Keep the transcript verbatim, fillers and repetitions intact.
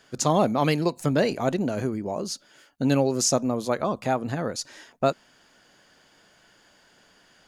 the time. I mean, look, for me, I didn't know who he was. And then all of a sudden I was like, oh, Calvin Harris. But